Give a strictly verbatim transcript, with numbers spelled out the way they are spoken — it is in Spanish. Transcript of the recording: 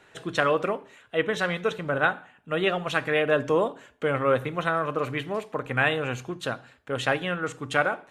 escuchar otro. Hay pensamientos que en verdad no llegamos a creer del todo, pero nos lo decimos a nosotros mismos porque nadie nos escucha. Pero si alguien lo escuchara,